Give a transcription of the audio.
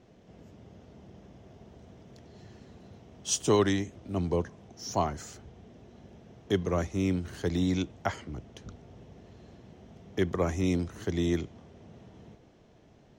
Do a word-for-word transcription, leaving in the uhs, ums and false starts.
Story number five. Ibrahim Khalil Ahmed. Ibrahim Khalil